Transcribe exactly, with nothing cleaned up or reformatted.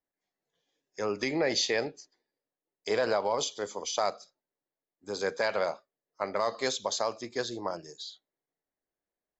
El dic naixent era llavors reforçat des de terra amb roques basàltiques i malles.